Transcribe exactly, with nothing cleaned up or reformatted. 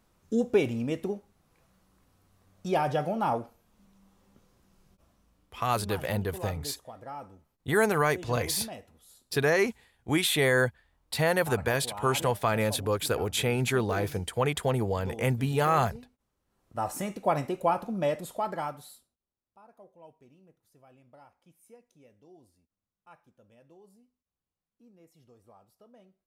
o perímetro e a diagonal. Positive end of things. You're in the right place. Today, we share ten of the best personal finance books that will change your life in twenty twenty-one and beyond. Dá cento e quarenta e quatro metros quadrados. Para calcular o perímetro, você vai lembrar que se aqui é doze, aqui também é doze, e nesses dois lados também.